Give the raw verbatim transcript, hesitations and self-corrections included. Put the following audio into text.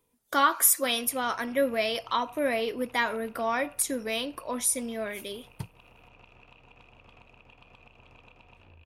Coxswains while underway operate without regard to rank or seniority.